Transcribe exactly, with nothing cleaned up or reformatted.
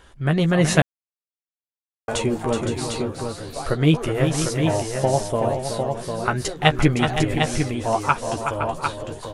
Many, many thanks. Two brothers, two brothers. Prometheus, Prometheus or forethought, and Epimetheus, or afterthought.